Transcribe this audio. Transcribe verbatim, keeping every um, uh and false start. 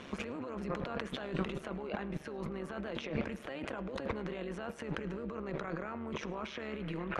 После выборов депутаты ставят перед собой амбициозные задачи. И предстоит работать над реализацией предвыборной программы «Чувашия. Регион